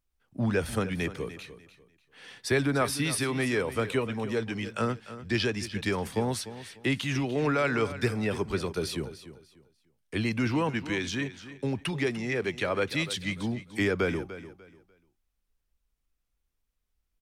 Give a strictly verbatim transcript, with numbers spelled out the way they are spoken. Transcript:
ou la fin d'une époque. Celle de Narcisse et Omeyer, vainqueurs du mondial deux mille un, déjà disputé en France, et qui joueront là leur dernière représentation. Les deux joueurs du P S G ont tout gagné avec Karabatic, Guigou et Abalo.